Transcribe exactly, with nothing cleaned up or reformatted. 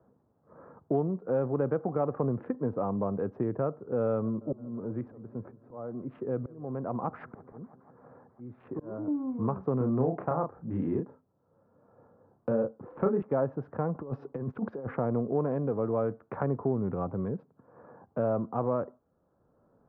Und äh, wo der Beppo gerade von dem Fitnessarmband erzählt hat, ähm, um sich so ein bisschen fit zu halten, ich äh, bin im Moment am Abspecken. Ich äh, mache so eine No-Carb-Diät. Äh, völlig geisteskrank, du hast Entzugserscheinungen ohne Ende, weil du halt keine Kohlenhydrate misst. Ähm, aber